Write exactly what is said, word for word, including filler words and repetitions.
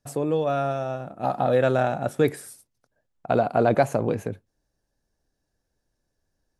solo a, a- a ver a, la, a su ex, a la, a la casa, puede ser.